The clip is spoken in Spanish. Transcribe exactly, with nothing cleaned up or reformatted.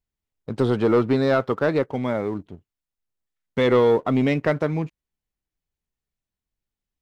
Entonces yo los vine a tocar ya como de adulto. Pero a mí me encantan mucho.